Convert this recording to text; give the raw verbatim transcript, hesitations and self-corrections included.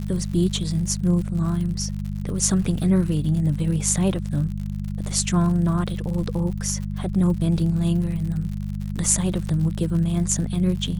Those beaches and smooth limes, there was something enervating in the very sight of them, but the strong, knotted old oaks had no bending languor in them. The sight of them would give a man some energy,